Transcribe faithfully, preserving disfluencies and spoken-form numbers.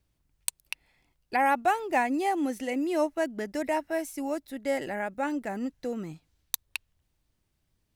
Larabanga nye Moslemiwo ƒe gbedoɖaƒe si wotu ɖe Larabanga nuto me.